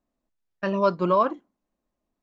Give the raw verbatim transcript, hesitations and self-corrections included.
هل هو الدولار؟